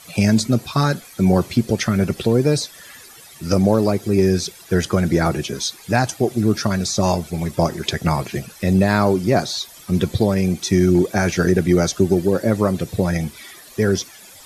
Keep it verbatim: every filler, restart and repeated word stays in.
hands in the pot, the more people trying to deploy this, the more likely is there's going to be outages. That's what we were trying to solve when we bought your technology. And now, yes, I'm deploying to Azure, A W S, Google, wherever I'm deploying. There's